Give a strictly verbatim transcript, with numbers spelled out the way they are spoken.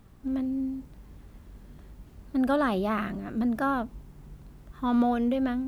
มันมันก็หลายอย่างอ่ะมันก็ฮอร์โมนด้วยมั้ง